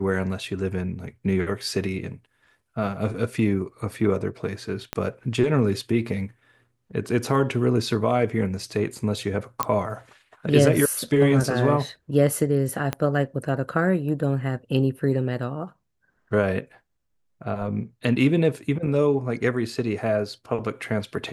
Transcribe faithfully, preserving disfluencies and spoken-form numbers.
everywhere unless you live in like New York City and uh, a, a few a few other places. But generally speaking, it's it's hard to really survive here in the States unless you have a car. Is that your Yes. Oh my experience as well? gosh. Yes, it is. I feel like without a car, you don't have any freedom at all. Right. Um, and even if even though like every city has public transportation,